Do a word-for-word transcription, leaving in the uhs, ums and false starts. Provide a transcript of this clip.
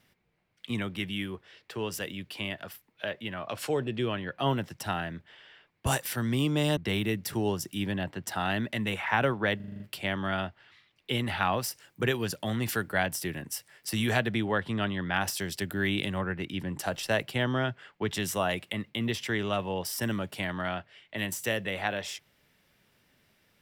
you know, give you tools that you can't, aff- uh, you know, afford to do on your own at the time. But for me, man, dated tools even at the time, and they had a red camera in-house, but it was only for grad students. So you had to be working on your master's degree in order to even touch that camera, which is like an industry level cinema camera. And instead they had a